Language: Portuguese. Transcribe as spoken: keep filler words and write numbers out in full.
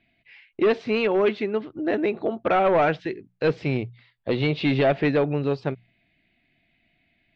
E assim, hoje não, não é nem comprar, eu acho. Assim, a gente já fez alguns orçamentos